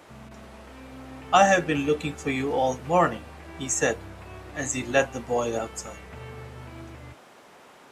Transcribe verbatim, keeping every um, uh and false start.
"I have been looking for you all morning," he said, as he led the boy outside.